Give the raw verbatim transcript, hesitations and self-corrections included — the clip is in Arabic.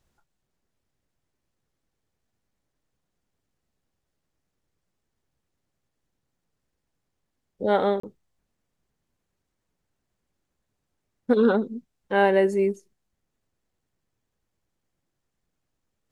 اه اه. اه لذيذ.